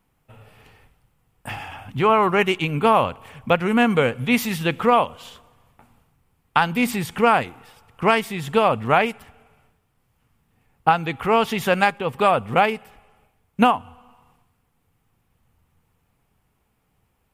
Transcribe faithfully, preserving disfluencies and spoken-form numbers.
you are already in God. But remember, this is the cross. And this is Christ. Christ is God, right? And the cross is an act of God, right? No.